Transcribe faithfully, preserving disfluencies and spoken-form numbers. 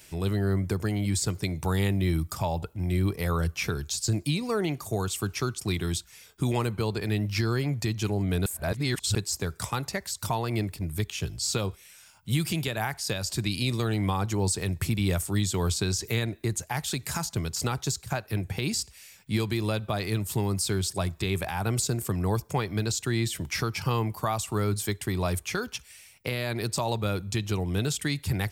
In the living room, they're bringing you something brand new called New Era Church. It's an e-learning course for church leaders who want to build an enduring digital ministry that fits their context, calling, and convictions. So you can get access to the e-learning modules and P D F resources, and it's actually custom. It's not just cut and paste. You'll be led by influencers like Dave Adamson from North Point Ministries, from Church Home, Crossroads, Victory Life Church. And it's all about digital ministry, connect